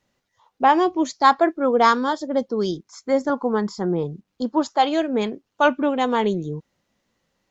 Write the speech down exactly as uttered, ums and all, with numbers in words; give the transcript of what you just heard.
Vam apostar per programes gratuïts des del començament i, posteriorment, pel programari lliure.